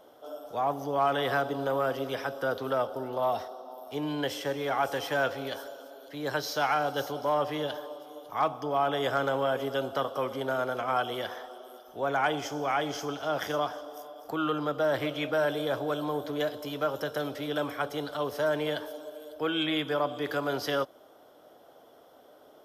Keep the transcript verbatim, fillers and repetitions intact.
وعضوا عليها بالنواجذ حتى تلاقوا الله. إن الشريعة شافية فيها السعادة ضافية، عضوا عليها نواجذا ترقوا الجنان العالية. والعيش عيش الآخرة كل المباهج بالية، والموت يأتي بغتة في لمحة أو ثانية. قل لي بربك من سيض